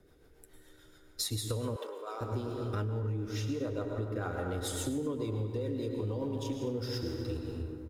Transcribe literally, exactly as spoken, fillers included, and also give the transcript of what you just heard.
Si sono trovati a non riuscire ad applicare nessuno dei modelli economici conosciuti.